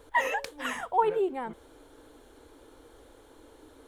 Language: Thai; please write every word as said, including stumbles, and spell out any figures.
โอ้ยดีงาม